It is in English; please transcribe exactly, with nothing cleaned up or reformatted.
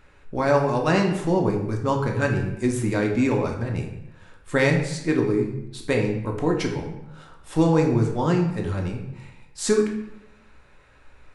While a land flowing with milk and honey is the ideal of many, France, Italy, Spain, or Portugal, flowing with wine and honey, suit